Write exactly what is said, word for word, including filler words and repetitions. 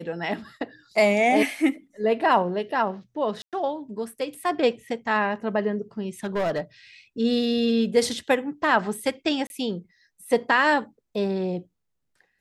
né? É. é. Legal, legal. Pô, show. Gostei de saber que você está trabalhando com isso agora. E deixa eu te perguntar, você tem assim, você está... É,